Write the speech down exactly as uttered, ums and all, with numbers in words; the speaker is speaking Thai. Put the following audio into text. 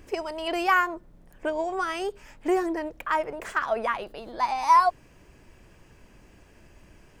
ฟิลวันนี้หรือยังรู้ไหมเรื่องนั้นกลายเป็นข่าวใหญ่ไปแล้ว